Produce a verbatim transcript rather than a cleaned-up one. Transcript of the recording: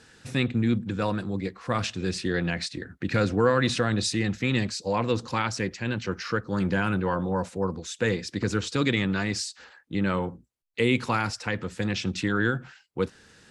I think new development will get crushed this year and next year because we're already starting to see in Phoenix, a lot of those Class A tenants are trickling down into our more affordable space because they're still getting a nice, you know, A-class type of finish interior with